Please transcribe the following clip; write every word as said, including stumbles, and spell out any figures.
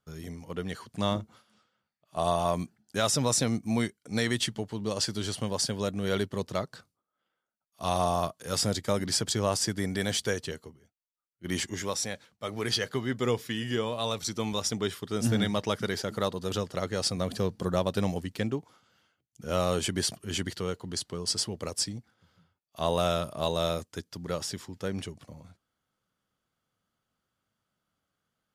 jim ode mě chutná. A já jsem vlastně, můj největší popud byl asi to, že jsme vlastně v lednu jeli pro trak. A já jsem říkal, když se přihlásit jindy než teď, jakoby. Když už vlastně pak budeš jakoby profík, jo, ale přitom vlastně budeš furt ten stejný mm. matlak, který se akorát otevřel trak. Já jsem tam chtěl prodávat jenom o víkendu, že, by, že bych to jakoby spojil se svou prací, ale, ale teď to bude asi full time job, no.